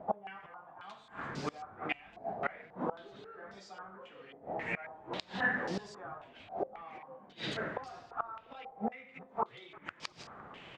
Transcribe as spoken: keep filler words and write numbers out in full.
going out around the house without command, right? Right? Definitely a sign of maturity. Right? This guy. Um, but, uh, like, make it for age.